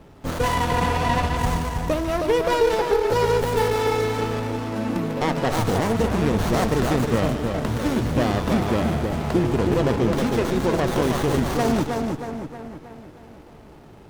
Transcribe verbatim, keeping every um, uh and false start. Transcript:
A Pastoral da Criança apresenta Viva a Vida, um programa com dicas e informações sobre saúde.